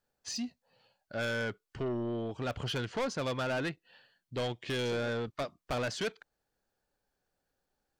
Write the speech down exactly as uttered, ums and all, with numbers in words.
si euh, pour la prochaine fois, ça va mal aller. Donc, euh, par, par la suite,